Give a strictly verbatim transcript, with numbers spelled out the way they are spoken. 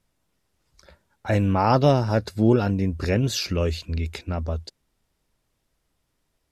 Ein Marder hat wohl an den Bremsschläuchen geknabbert.